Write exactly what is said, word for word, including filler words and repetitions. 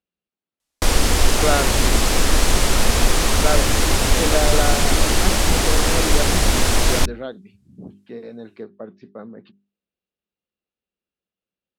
Claro, claro. Que la, la, la de rugby, que en el que participan equipos